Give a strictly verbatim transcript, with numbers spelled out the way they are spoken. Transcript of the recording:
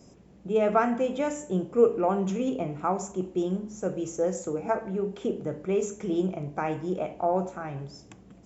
The advantages include laundry and housekeeping services to help you keep the place clean and tidy at all times